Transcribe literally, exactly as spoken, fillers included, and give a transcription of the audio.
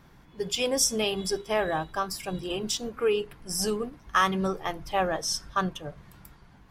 The genus name "Zoothera" comes from the Ancient Greek "zoon", animal, and "theras", hunter.